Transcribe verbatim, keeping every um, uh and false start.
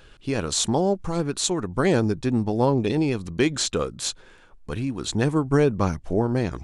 He had a small private sort of brand that didn't belong to any of the big studs, but he was never bred by a poor man.